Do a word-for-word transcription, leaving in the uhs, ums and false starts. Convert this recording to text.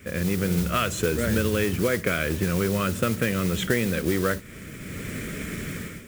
And even us as right. middle-aged white guys, you know, we want something on the screen that we recognize.